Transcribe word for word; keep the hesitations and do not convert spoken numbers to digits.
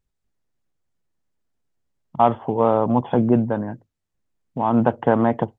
عارفه، آه، مضحك جدا يعني. وعندك ماكس